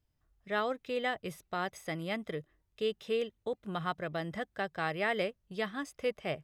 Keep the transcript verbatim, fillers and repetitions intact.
राउरकेला इस्पात संयंत्र के खेल उप महाप्रबंधक का कार्यालय यहां स्थित है।